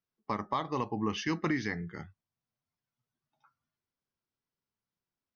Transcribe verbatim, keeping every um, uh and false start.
per part de la població parisenca.